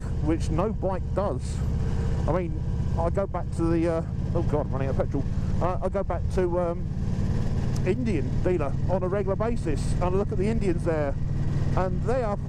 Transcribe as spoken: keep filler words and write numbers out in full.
which no bike does. I mean, I go back to the uh, oh god, I'm running out of petrol. uh, I go back to um, Indian dealer on a regular basis, and I look at the Indians there, and they are